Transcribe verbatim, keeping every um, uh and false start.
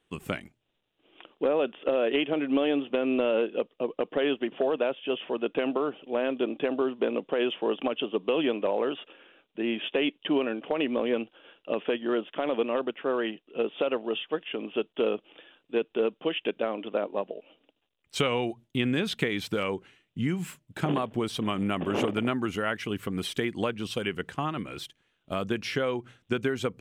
the thing? Well, it's uh, eight hundred million has been uh, appraised before. That's just for the timber. Land and timber has been appraised for as much as a billion dollars. The state two hundred twenty million uh, figure is kind of an arbitrary uh, set of restrictions that uh, that uh, pushed it down to that level. So in this case, though, you've come up with some numbers, or the numbers are actually from the state legislative economist, uh, that show that there's a